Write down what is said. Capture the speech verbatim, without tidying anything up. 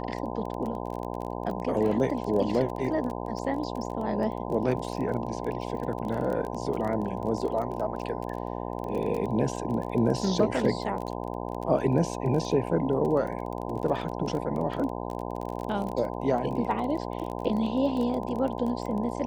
اخد بطولة بجد. اه والله حتى الف- والله الفكرة نفسها مش مستوعباها. والله بصي، انا بالنسبه لي الفكره كلها الذوق العام، يعني هو الذوق العام اللي عمل كده. آه، الناس الناس البطل شايفاه الشعبي. اه الناس الناس شايفاه اللي هو وتبع حاجته وشايفه ان هو حلو. اه يعني انت عارف ان هي هي دي برضو نفس الناس